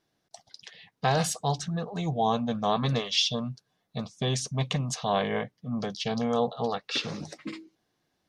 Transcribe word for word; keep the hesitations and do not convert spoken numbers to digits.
Bass ultimately won the nomination and faced McIntyre in the general election.